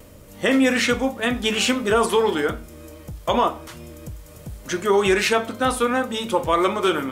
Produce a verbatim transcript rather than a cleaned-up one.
Hem yarış yapıp hem gelişim biraz zor oluyor. Ama çünkü o yarış yaptıktan sonra bir toparlanma dönemi